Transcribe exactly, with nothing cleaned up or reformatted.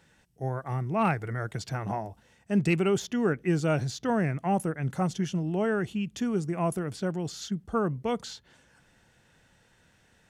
or on Live at America's Town Hall. And David O. Stewart is a historian, author, and constitutional lawyer. He, too, is the author of several superb books.